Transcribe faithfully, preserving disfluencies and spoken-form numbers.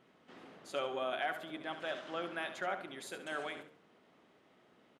So uh, after you dump that load in that truck and you're sitting there waiting